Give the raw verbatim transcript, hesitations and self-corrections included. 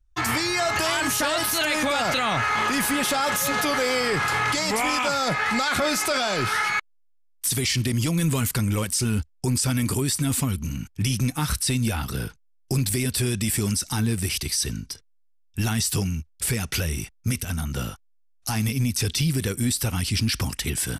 Wir den Schätzträger, die vier Schanzentournee geht wow. wieder nach Österreich. Zwischen dem jungen Wolfgang Loitzel und seinen größten Erfolgen liegen achtzehn Jahre und Werte, die für uns alle wichtig sind. Leistung, Fairplay, Miteinander. Eine Initiative der österreichischen Sporthilfe.